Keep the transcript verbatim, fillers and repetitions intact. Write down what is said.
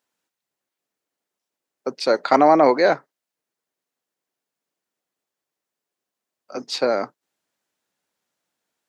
अच्छा, खाना-वाना हो गया? अच्छा।